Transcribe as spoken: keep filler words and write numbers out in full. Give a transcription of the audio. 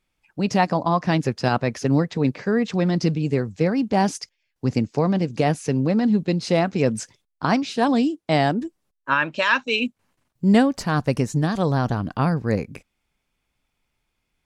We tackle all kinds of topics and work to encourage women to be their very best with informative guests and women who've been champions. I'm Shelley, and I'm Kathy. No topic is not allowed on our rig.